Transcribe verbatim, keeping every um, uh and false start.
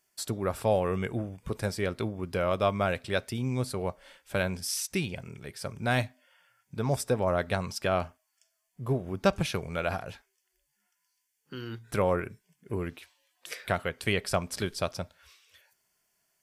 stora faror med o, potentiellt odöda, märkliga ting och så för en sten liksom. Nej, det måste vara ganska goda personer det här. Mm. Drar Urg kanske tveksamt slutsatsen.